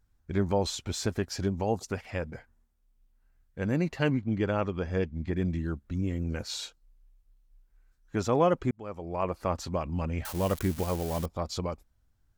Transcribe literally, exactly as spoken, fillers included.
It involves specifics. It involves the head. And anytime you can get out of the head and get into your beingness, because a lot of people have a lot of thoughts about money. A lot of people have a lot of thoughts about